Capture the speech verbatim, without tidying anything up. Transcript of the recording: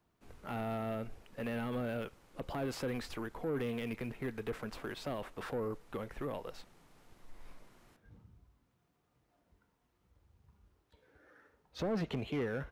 Uh, and then I'm going to apply the settings to recording, and you can hear the difference for yourself before going through all this. So as you can hear,